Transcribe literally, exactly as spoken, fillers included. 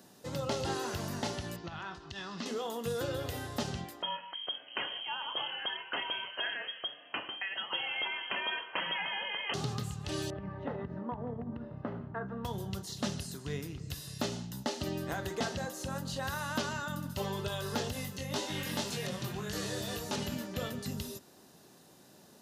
Life down here on earth. As the moment slips away, have you got that sunshine for that rainy day? Tell me where